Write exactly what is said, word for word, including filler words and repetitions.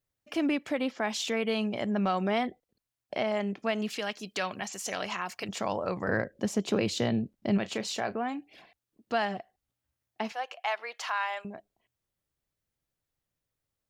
It can be pretty frustrating in the moment and when you feel like you don't necessarily have control over the situation in which you're struggling. But I feel like every time